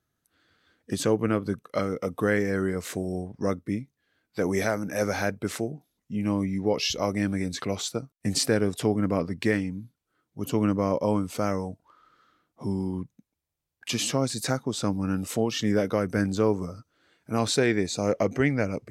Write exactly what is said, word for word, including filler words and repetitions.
It's opened up the, a, a grey area for rugby that we haven't ever had before. You know, you watched our game against Gloucester. Instead of talking about the game, we're talking about Owen Farrell, who just tries to tackle someone. And unfortunately, that guy bends over. And I'll say this, I, I bring that up